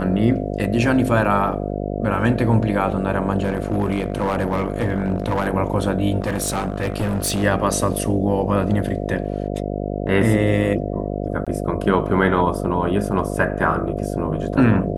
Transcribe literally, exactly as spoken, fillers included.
anni e dieci anni fa era veramente complicato andare a mangiare fuori e trovare, qual- ehm, trovare qualcosa di interessante che non sia pasta al sugo o patatine fritte. Eh sì, E... capisco, anch'io più o meno sono, io sono sette anni che sono vegetariano. Mm.